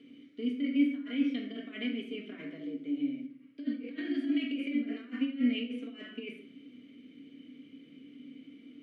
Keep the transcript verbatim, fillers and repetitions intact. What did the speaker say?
तो इस तरह के सारे शंकरपारे भी इसे फ्राई कर लेते हैं। तो देखा ना दोस्तों ने कैसे बना दिया नए स्वाद के